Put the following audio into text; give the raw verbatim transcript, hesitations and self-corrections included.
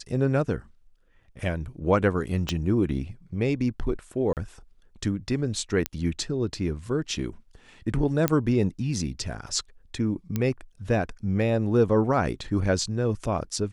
in another, and whatever ingenuity may be put forth to demonstrate the utility of virtue, it will never be an easy task to make that man live aright who has no thoughts of